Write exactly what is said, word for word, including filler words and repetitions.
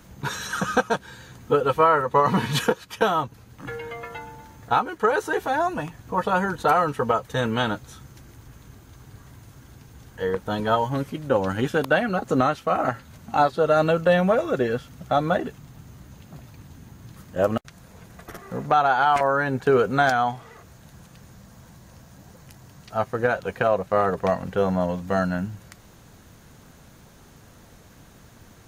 But the fire department just come. I'm impressed they found me. Of course, I heard sirens for about ten minutes. Everything got hunky-dory. He said, damn, that's a nice fire. I said, I know damn well it is. I made it. We're about an hour into it now. I forgot to call the fire department and tell them I was burning.